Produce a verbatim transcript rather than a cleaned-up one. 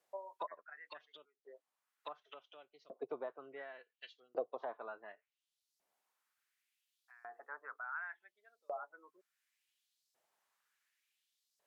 কষ্ট কষ্ট কষ্ট আর কি সবকিছু বেতন দিয়ে শেষ পর্যন্ত পোষায় ফেলা যায়। হ্যাঁ সেটা হচ্ছে ব্যাপার। আর আসলে কি জানো তো, আসলে নতুন